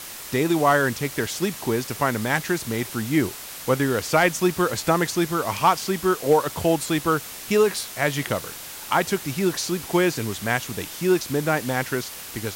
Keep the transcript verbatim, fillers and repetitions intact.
Daily Wire and take their sleep quiz to find a mattress made for you. Whether you're a side sleeper, a stomach sleeper, a hot sleeper, or a cold sleeper, Helix has you covered. I took the Helix sleep quiz and was matched with a Helix Midnight mattress because